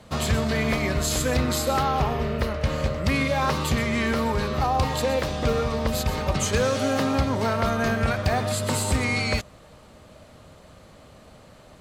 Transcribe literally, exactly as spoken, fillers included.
To me and sing song, me out to you and I'll take blues of children and women in ecstasy.